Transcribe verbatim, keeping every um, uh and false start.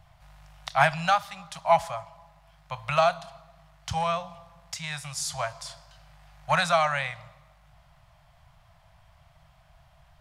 I have nothing to offer but blood, toil, tears, and sweat. What is our aim?